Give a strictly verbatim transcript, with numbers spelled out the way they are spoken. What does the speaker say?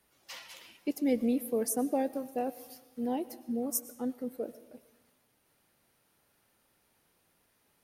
It made me, for some part of that night, most uncomfortable.